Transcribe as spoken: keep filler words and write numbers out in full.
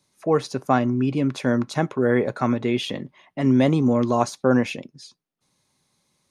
forced to find medium-term temporary accommodation, and many more lost furnishings.